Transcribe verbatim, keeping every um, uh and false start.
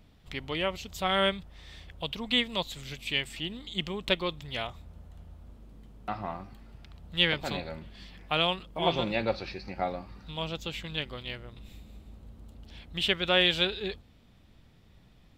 Bo ja wrzucałem o drugiej w nocy wrzuciłem film i był tego dnia. Aha. Nie wiem no co. Nie wiem. Ale on, on... Może u niego coś jest nie halo. Może coś u niego, nie wiem. Mi się wydaje, że